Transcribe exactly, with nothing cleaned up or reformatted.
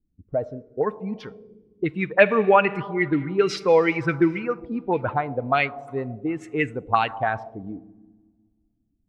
present or future. If you've ever wanted to hear the real stories of the real people behind the mics, then this is the podcast for you.